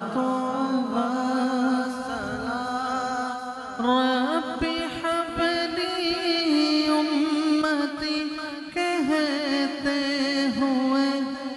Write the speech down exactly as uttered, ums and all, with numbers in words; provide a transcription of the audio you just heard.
रब्बी humbly उम्मती कहते हुए